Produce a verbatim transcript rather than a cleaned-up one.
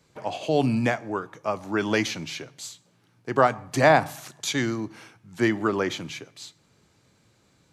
a whole network of relationships. They brought death to the relationships.